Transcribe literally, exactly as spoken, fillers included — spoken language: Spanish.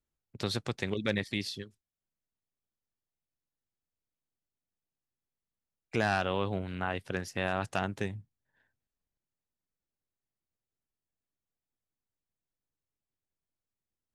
Entonces, pues tengo el beneficio. Claro, es una diferencia bastante.